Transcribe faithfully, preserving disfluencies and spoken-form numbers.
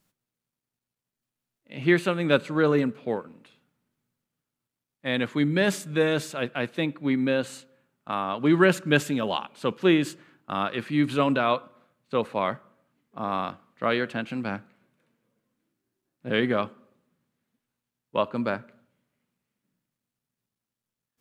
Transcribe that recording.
Here's something that's really important. And if we miss this, I, I think we miss, uh, we risk missing a lot. So please, uh, if you've zoned out so far, uh, draw your attention back. There you go. Welcome back.